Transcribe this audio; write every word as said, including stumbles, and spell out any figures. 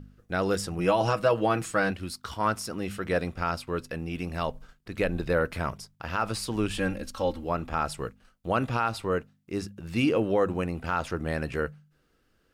Now listen, we all have that one friend who's constantly forgetting passwords and needing help to get into their accounts. I have a solution. It's called one password. one password is the award-winning password manager